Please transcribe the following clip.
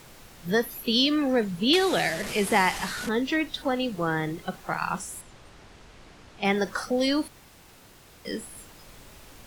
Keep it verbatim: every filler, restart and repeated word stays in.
The theme revealer is at one hundred twenty-one across, and the clue is